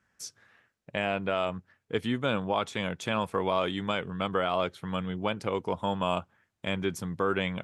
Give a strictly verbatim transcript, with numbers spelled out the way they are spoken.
And um, if you've been watching our channel for a while, you might remember, Alex, from when we went to Oklahoma and did some birding